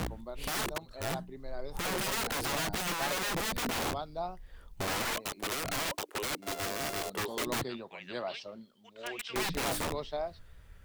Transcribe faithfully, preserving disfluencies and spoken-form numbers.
con Barry Windham era la primera vez que la banda eh, y, y, y con todo lo que ello conlleva. Son muchísimas cosas